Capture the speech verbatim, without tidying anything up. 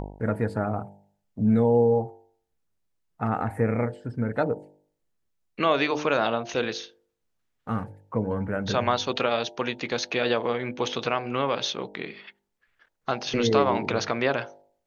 gracias a no a, a cerrar sus mercados. No, digo fuera de aranceles. Ah, como en plan. O sea, más otras políticas que haya impuesto Trump nuevas o que antes no estaban, aunque las Eh, cambiara.